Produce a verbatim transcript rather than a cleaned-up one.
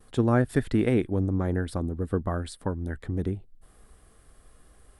July fifty-eight when the miners on the river bars formed their committee.